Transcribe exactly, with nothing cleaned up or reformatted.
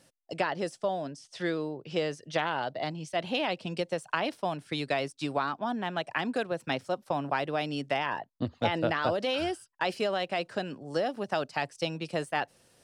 got his phones through his job, and he said, hey, I can get this iPhone for you guys. Do you want one? And I'm like, I'm good with my flip phone. Why do I need that? And nowadays, I feel like I couldn't live without texting because that